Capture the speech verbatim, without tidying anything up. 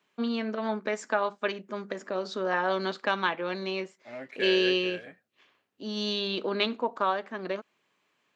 Comiéndome un pescado frito, un pescado sudado, unos camarones, Okey, eh, okey. y un encocado de cangrejo.